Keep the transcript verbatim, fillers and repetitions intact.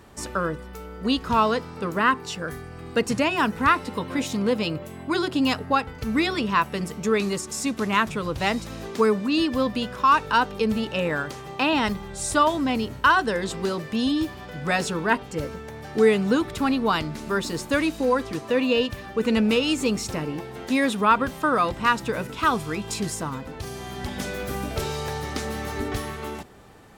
earth. We call it the rapture. But today on Practical Christian Living, we're looking at what really happens during this supernatural event where we will be caught up in the air and so many others will be resurrected. We're in Luke twenty-one, verses thirty-four through thirty-eight with an amazing study. Here's Robert Furrow, pastor of Calvary, Tucson.